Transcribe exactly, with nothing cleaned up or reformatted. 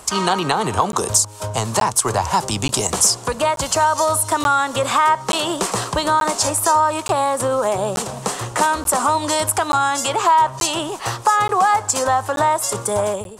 nineteen ninety-nine at HomeGoods. And that's where the happy begins. Forget your troubles, come on, get happy. We're gonna chase all your cares away. Come to HomeGoods, come on, get happy. Find what you love for less today.